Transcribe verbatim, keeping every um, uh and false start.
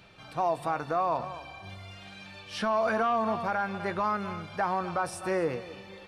تا فردا. شاعران و پرندگان دهان بسته